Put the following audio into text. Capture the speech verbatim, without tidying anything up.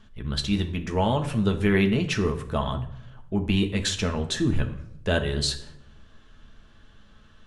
It must either be drawn from the very nature of God or be external to him, that is,